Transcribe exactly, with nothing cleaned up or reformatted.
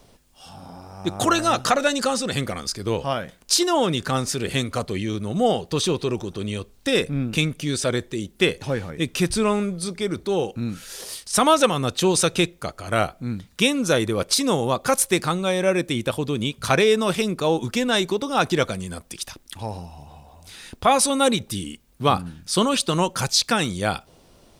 でこれが体に関する変化なんですけど、はい、知能に関する変化というのも年を取ることによって研究されていて、うんはいはい、結論付けるとさまざまな調査結果から、うん、現在では知能はかつて考えられていたほどに加齢の変化を受けないことが明らかになってきた、はあ、パーソナリティは、うん、その人の価値観や